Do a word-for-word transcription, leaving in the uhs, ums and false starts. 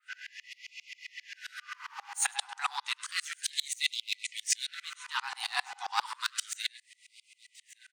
Cette plante est très utilisée dans les cuisines méditerranéennes pour aromatiser les cuisines.